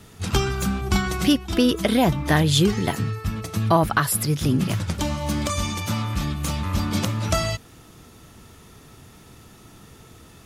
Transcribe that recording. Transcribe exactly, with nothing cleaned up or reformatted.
Pippi räddar julen av Astrid Lindgren.